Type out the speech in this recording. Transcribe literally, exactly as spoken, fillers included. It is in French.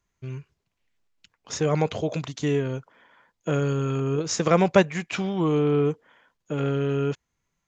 Mmh. C'est vraiment trop compliqué, heu heu, c'est vraiment pas du tout, heu heu